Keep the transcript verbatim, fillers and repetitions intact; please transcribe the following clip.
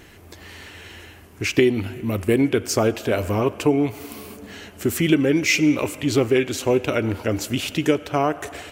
Wir stehen im Advent, der Zeit der Erwartung. Für viele Menschen auf dieser Welt ist heute ein ganz wichtiger Tag.